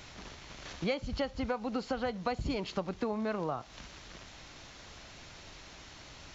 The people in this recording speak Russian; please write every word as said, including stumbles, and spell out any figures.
Я сейчас тебя буду сажать в бассейн, чтобы ты умерла.